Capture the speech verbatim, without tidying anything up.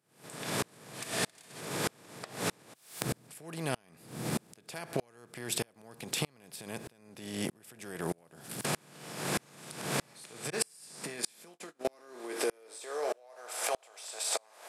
forty-nine. The tap water appears to have more contaminants in it than the refrigerator water. So this is filtered water with a zero water filter system